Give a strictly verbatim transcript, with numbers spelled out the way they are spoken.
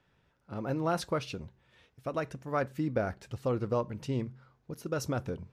Um, and the last question, if I'd like to provide feedback to the Flutter development team, what's the best method?